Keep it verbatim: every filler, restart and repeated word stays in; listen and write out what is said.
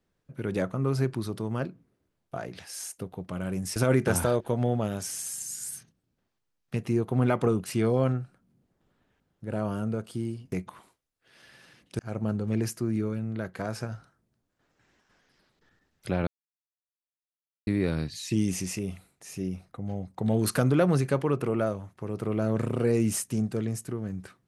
pero ya cuando se puso todo mal, bailas, tocó parar en serio. Ahorita ha Ah, estado como más metido como en la producción, grabando aquí, seco. Entonces, armándome el estudio en la casa. claro, actividades. Sí, sí, sí, sí, como, como buscando la música por otro lado, por otro lado, re distinto el instrumento.